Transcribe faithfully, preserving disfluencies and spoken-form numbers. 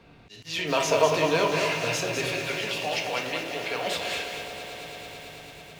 dix-huit mars à vingt et une heures, la salle des fêtes de Villefranche pour animer une conférence